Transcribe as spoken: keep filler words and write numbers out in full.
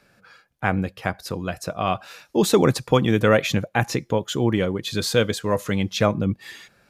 and the capital letter R. Also wanted to point you in the direction of Attic Box Audio, which is a service we're offering in Cheltenham.